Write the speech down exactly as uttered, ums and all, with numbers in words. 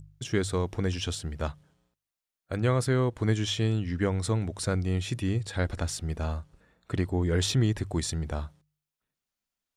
주에서 보내주셨습니다. 안녕하세요. 보내주신 유병성 목사님 씨디 잘 받았습니다. 그리고 열심히 듣고 있습니다.